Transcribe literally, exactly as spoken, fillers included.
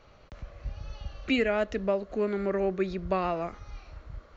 пираты балконом роба ебала